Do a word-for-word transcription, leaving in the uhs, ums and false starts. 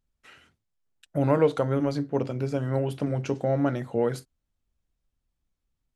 Uno de los cambios más importantes, a mí me gusta mucho cómo manejó